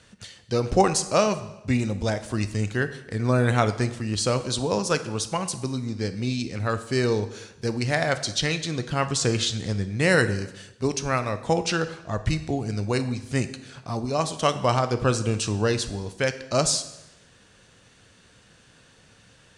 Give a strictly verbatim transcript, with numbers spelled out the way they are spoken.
The importance of being a black free thinker and learning how to think for yourself, as well as like the responsibility that me and her feel that we have to changing the conversation and the narrative built around our culture, our people, and the way we think. Uh, we also talk about how the presidential race will affect us